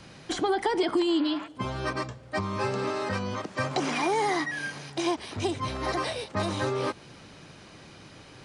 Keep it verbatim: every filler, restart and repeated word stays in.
Молока для Куїні.